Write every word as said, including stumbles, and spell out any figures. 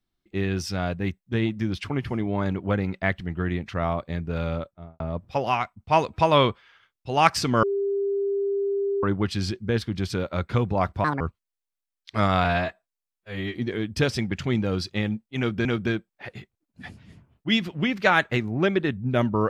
is uh, they they do this twenty twenty-one wedding active ingredient trial, and the uh, polo, polo, polo, poloxamer, which is basically just a, a co-block polymer, uh, a, a, testing between those, and you know the, you know, the we've we've got a limited number